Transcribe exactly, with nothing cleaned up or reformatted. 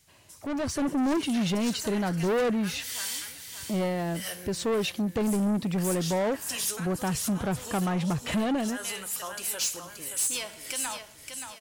conversando com um monte de gente, treinadores, é, pessoas que entendem muito de voleibol, botar assim para ficar mais bacana, né?